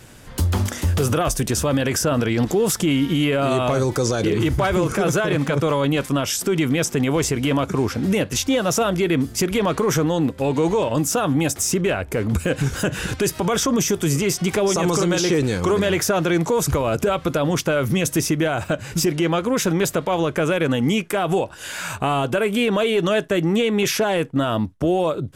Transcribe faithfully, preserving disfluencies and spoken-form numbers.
Здравствуйте, с вами Александр Янковский и, и Павел Казарин. И, и Павел Казарин, которого нет в нашей студии, вместо него Сергей Мокрушин. Нет, точнее, на самом деле, Сергей Мокрушин, он ого-го, он сам вместо себя, как бы. То есть, по большому счету, здесь никого нет, кроме, кроме Александра Янковского, да, потому что вместо себя Сергей Мокрушин, вместо Павла Казарина никого. А, дорогие мои, но это не мешает нам по